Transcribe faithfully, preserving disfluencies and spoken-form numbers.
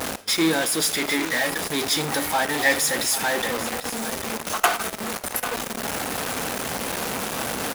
She also stated that reaching the final had satisfied her.